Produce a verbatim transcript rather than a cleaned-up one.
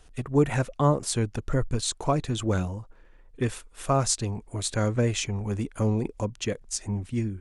it would have answered the purpose quite as well if fasting or starvation were the only objects in view.